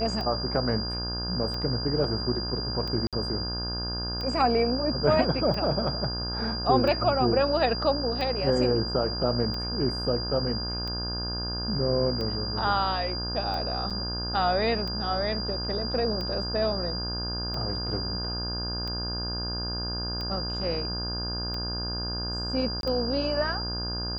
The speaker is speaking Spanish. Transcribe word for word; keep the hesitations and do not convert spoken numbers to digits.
Esa. Básicamente, básicamente gracias, Juri, por tu participación. Salí muy poética. Hombre sí, con hombre, sí. Mujer con mujer y así. Exactamente, exactamente. No, no, no, no. Ay, carajo. A ver, a ver, ¿yo qué le pregunto a este hombre? A ver, pregunta. Ok. Si tu vida